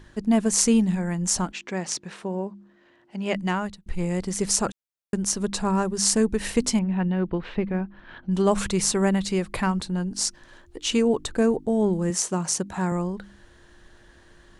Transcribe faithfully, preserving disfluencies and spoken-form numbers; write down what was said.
had never seen her in such dress before, and yet now it appeared as if such elegance of attire was so befitting her noble figure and lofty serenity of countenance that she ought to go always thus apparelled.